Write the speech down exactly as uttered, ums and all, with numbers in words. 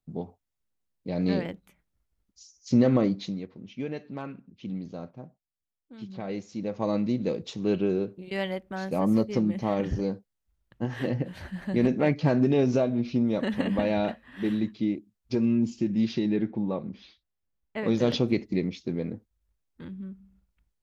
bu. Yani Evet. sinema için yapılmış. Yönetmen filmi zaten. Hı hı. Hikayesiyle falan değil de açıları, işte Yönetmensiz anlatım filmi. tarzı. Yönetmen kendine özel bir film yapmış. Hani bayağı belli ki canının istediği şeyleri kullanmış. O Evet yüzden evet. çok etkilemişti beni. Hı hı.